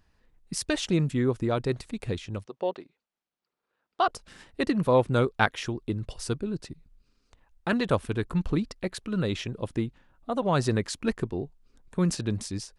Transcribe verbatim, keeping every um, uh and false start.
especially in view of the identification of the body. But it involved no actual impossibility, and it offered a complete explanation of the otherwise inexplicable coincidences